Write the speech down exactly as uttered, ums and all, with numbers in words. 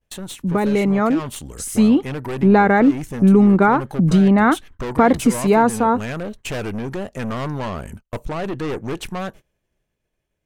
Ballenyoon C. Laral, Lunga, Dina, Parti Siasa, Chattanooga, and online. Apply today at Richmont.